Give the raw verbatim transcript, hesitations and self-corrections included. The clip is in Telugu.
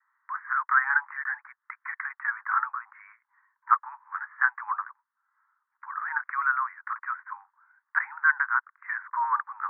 బస్సులో ప్రయాణం చేయడానికి టిక్కెట్లు ఇచ్చే విధానం గురించి నాకు మనశ్శాంతి ఉండదు. పొడవైన క్యూలలో ఎదురు చూస్తూ టైం దండగా చేసుకోమనుకుందాం.